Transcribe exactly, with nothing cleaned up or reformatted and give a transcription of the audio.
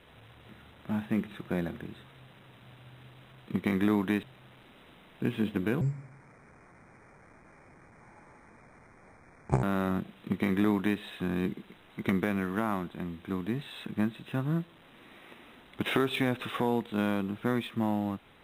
I think it's okay like this. You can glue this. This is the bill. Uh, you can glue this, uh, you can bend it around and glue this against each other. But first you have to fold uh, the very small